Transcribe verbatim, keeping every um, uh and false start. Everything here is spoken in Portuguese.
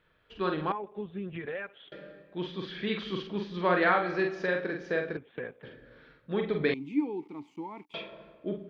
do animal, custos indiretos, custos fixos, custos variáveis, etc, etc, etcétera. Muito bem. De outra sorte, o